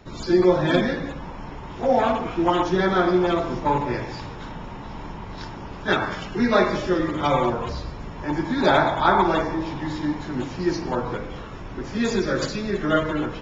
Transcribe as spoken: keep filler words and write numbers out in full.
single-handed, or if you want to jam out emails with both hands. Now, we'd like to show you how it works. And to do that, I would like to introduce you to Matthias Duarte. Matthias is our Senior Director of